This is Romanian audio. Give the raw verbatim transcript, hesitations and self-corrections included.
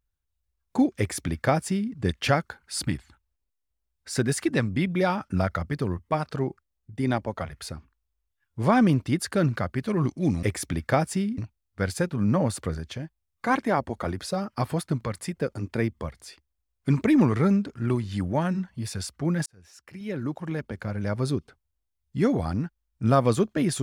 Cu explicații de Chuck Smith. Să deschidem Biblia la capitolul patru din Apocalipsa. Vă amintiți că în capitolul unu, explicații, versetul nouăsprezece, cartea Apocalipsa a fost împărțită în trei părți. În primul rând, lui Ioan îi se spune să scrie lucrurile pe care le-a văzut. Ioan l-a văzut pe Iisus